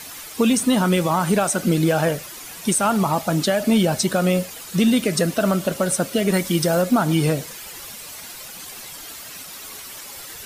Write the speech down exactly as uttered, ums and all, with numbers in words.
Police ने हमें वहां हिरासत में लिया है। किसान महापंचायत ने याचिका में दिल्ली के जंतर मंतर पर सत्याग्रह की इजाज़त मांगी है।